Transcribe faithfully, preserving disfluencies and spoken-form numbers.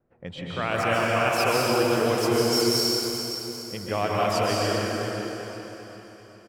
And she cries out, my soul rejoices in God my Savior,